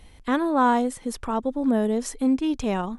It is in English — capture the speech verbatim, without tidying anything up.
Analyze his probable motives in detail.